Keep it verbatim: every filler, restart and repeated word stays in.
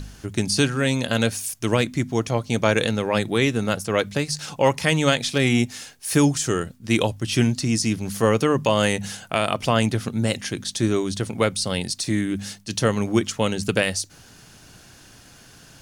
you're considering, and if the right people are talking about it in the right way, then that's the right place? Or can you actually filter the opportunities even further by uh, applying different metrics to those different websites to determine which one is the best?